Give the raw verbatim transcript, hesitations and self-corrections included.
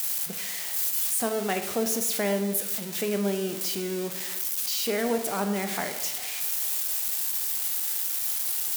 some of my closest friends and family to share what's on their heart.